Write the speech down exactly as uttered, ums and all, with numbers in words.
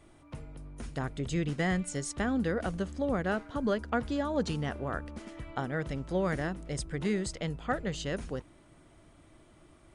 Doctor Judy Bentz is founder of the Florida Public Archaeology Network. Unearthing Florida is produced in partnership with